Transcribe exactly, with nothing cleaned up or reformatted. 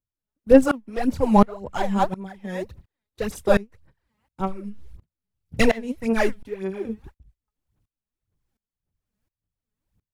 there's a mental model I have in my head, just like um, in anything I do.